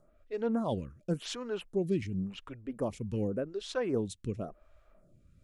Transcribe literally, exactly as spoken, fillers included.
in an hour, as soon as provisions could be got aboard and the sails put up.